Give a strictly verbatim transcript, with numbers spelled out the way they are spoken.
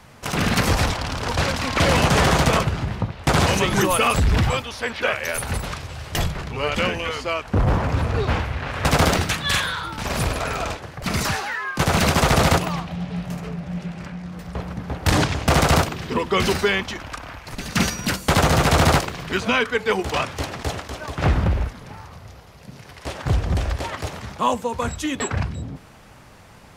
Levando sem já era. Clarão lançado. Trocando pente. Sniper derrubado. Alvo abatido.